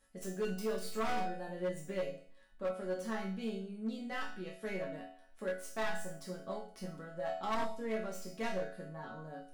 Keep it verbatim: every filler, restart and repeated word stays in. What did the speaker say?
It's a good deal stronger than it is big, but for the time being you need not be afraid of it, for it's fastened to an oak timber that all three of us together could not lift.